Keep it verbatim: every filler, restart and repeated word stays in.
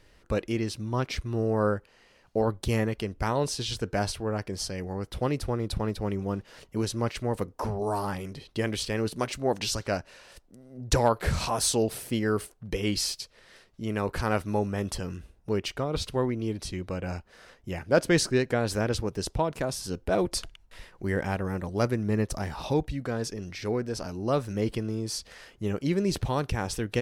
but it is much more organic, and balanced is just the best word I can say, where with twenty twenty, twenty twenty-one, it was much more of a grind. Do you understand? It was much more of just like a dark hustle, fear-based, you know, kind of momentum, which got us to where we needed to. But uh, yeah, that's basically it, guys. That is what this podcast is about. We are at around eleven minutes. I hope you guys enjoyed this. I love making these. You know, even these podcasts, they're getting